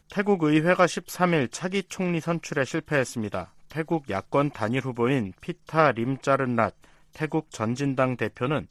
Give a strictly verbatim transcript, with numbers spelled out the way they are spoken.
태국 의회가 십삼 일 차기 총리 선출에 실패했습니다. 태국 야권 단일 후보인 피타 림짜른랏 태국 전진당 대표는